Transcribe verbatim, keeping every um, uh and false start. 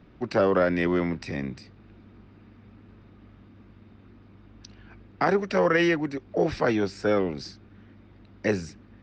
kutaura newe mutendi. Ari kutaura iye kuti offer yourselves as